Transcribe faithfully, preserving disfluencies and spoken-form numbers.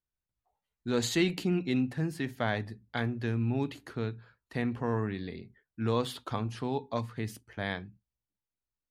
The shaking intensified and Mutika temporarily lost control of his plan.